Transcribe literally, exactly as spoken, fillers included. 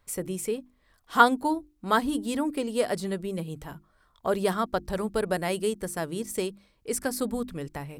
صدی سے ہانکو ماہی گیروں کے لیے اجنبی نہیں تھا اور یہاں پتھروں پر بنائی گئی تصاویر سے اس کا ثبوت ملتا ہے۔